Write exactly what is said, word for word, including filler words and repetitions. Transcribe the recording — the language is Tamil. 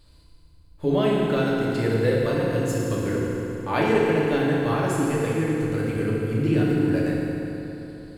ஹுமாயூன் காலத்தைச் சேர்ந்த பல கல் சிற்பங்களும் ஆயிரக்கணக்கான பாரசீக கையெழுத்துப் பிரதிகளும் இந்தியாவில் உள்ளன.